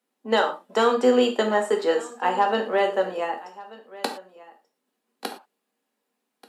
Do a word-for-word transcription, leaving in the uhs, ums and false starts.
No, don't delete the messages. I haven't read them yet. I haven't read them yet.